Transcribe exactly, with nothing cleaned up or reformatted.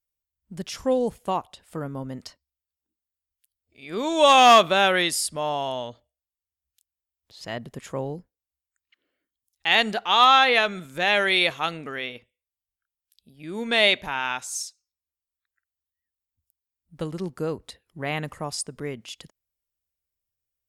The troll thought for a moment. "You are very small," said the troll. "And I am very hungry. You may pass." The little goat ran across the bridge to